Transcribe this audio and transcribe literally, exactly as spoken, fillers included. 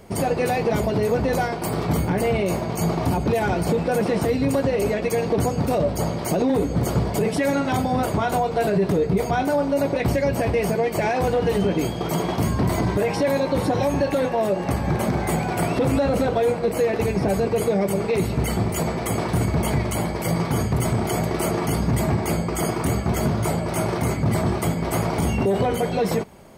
केलाय ग्रामदैवतेला आणि आपल्या सुंदर अशा शैलीमध्ये या ठिकाणी तो पंख हलवून प्रेक्षकांना नाम मानवंदना देतोय। ही मानवंदना प्रेक्षकांसाठी सर्वांनी टाळ्या वाजवून त्याच्यासाठी प्रेक्षकांना तो सलाम देतोय। मग सुंदर असं मयूर नृत्य या ठिकाणी सादर करतोय हा मंगेश। कोकण म्हटलं